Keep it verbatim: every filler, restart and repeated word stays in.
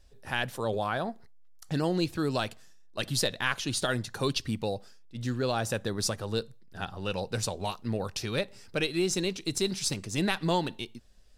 had for a while. And only through like, like you said, actually starting to coach people, did you realize that there was like a little, uh, a little, there's a lot more to it. But it is an, it's interesting because in that moment, it,